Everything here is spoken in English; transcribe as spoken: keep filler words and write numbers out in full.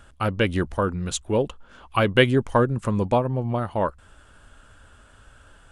I beg your pardon, Miss Gwilt. I beg your pardon from the bottom of my heart.